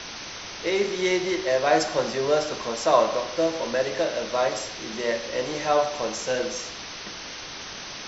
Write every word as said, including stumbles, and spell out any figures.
A V A did advise consumers to consult a doctor for medical advice if they have any health concerns.